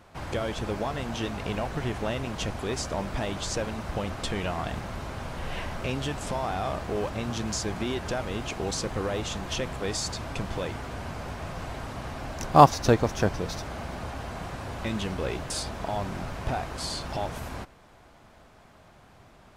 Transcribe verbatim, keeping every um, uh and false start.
Go to the one engine inoperative landing checklist on page seven point two nine. Engine fire or engine severe damage or separation checklist complete. After takeoff checklist. Engine bleeds on, packs, off.